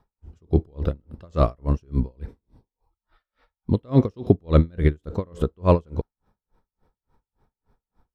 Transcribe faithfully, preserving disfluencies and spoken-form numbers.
sukupuolten tasa-arvon symboli. Mutta onko sukupuolen merkitystä korostettu Halosen